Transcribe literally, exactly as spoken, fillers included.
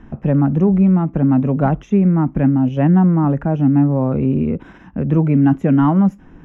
prema drugima, prema drugačijima, prema ženama, ali kažem evo i drugim nacionalnostima.